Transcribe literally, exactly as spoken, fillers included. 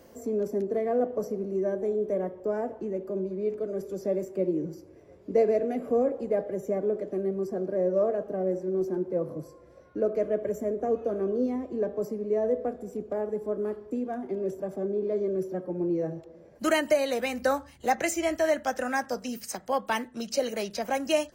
Si nos entrega la posibilidad de interactuar y de convivir con nuestros seres queridos, de ver mejor y de apreciar lo que tenemos alrededor a través de unos anteojos, lo que representa autonomía y la posibilidad de participar de forma activa en nuestra familia y en nuestra comunidad. Durante el evento, la presidenta del patronato D I F Zapopan, Michelle Grey Chafranje,